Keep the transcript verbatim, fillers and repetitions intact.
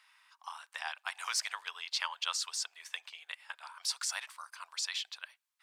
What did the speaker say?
uh, that I know is going to really challenge us with some new thinking, and uh, I'm so excited for our conversation today.